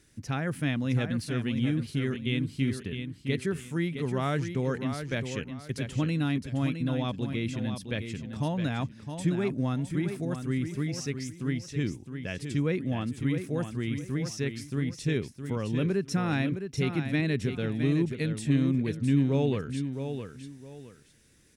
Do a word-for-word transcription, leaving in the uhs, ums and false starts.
Entire family Entire have been serving you been here serving in Houston. in Houston. Get your free Get garage, your free door, garage inspection. door inspection. It's a twenty-nine point no obligation no inspection. Call now, two eight one, three four three, three six three two. That's two eight one, three four three, three six three two. For a limited time, take advantage of their lube and tune with new rollers.